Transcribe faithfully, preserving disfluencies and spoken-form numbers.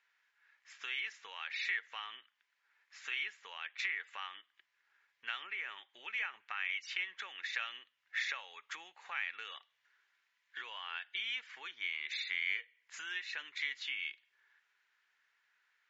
随所是方，随所至方，能令无量百千众生受诸快乐。若衣服饮食、滋生之具，